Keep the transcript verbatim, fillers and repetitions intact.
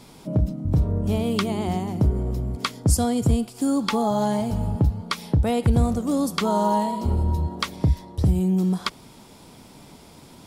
Yeah, yeah. So you think you're cool, boy, breaking all the rules, boy, playing with my